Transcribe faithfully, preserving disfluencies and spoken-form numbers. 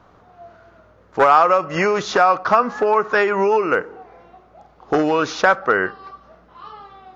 For out of you shall come forth a ruler, who will shepherd